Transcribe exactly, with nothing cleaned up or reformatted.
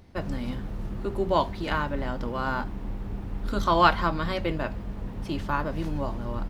แบบไหนอะคือกูบอก พี อาร์ ไปแล้วแต่ว่าคือเขาอะทำมาให้เป็นแบบสีฟ้าแบบที่มึงบอกแล้วอะ